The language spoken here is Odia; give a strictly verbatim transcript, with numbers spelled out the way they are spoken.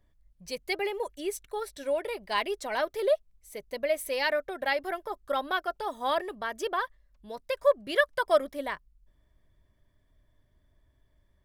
ଯେତେବେଳେ ମୁଁ ଇଷ୍ଟ କୋଷ୍ଟ ରୋଡ଼୍‌ରେ ଗାଡ଼ି ଚଳାଉଥିଲି, ସେତେବେଳେ ସେୟାର୍ ଅଟୋ ଡ୍ରାଇଭରଙ୍କ କ୍ରମାଗତ ହର୍ଣ୍ଣ ବାଜିବା ମୋତେ ଖୁବ୍ ବିରକ୍ତ କରୁଥିଲା।